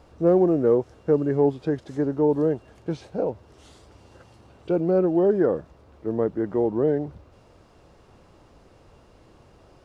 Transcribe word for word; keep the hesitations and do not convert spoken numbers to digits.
And I want to know how many holes it takes to get a gold ring. Because hell, doesn't matter where you are, there might be a gold ring.